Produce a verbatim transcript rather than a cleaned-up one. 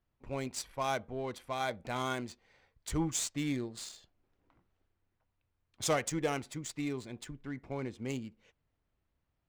points, five boards, five dimes, two steals. Sorry, two dimes, two steals, and two three-pointers made.